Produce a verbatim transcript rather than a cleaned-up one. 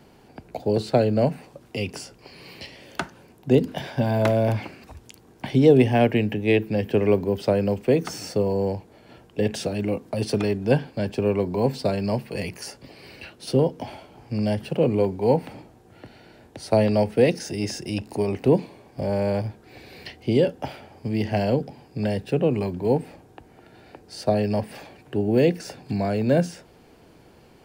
cosine of x. Then uh, here we have to integrate natural log of sine of x. So let's isolate the natural log of sine of x. So natural log of sine of x is equal to, uh, here we have natural log of sine of two x minus